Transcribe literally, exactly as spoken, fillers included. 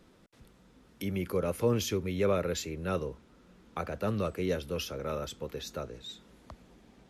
y mi corazón se humillaba resignado, acatando aquellas dos sagradas potestades.